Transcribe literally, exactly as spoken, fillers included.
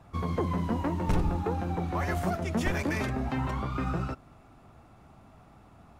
Are you fucking kidding me?